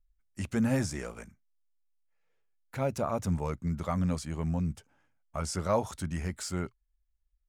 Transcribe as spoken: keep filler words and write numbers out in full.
Ich bin Hellseherin.« Kalte Atemwolken drangen aus ihrem Mund, als rauchte die Hexe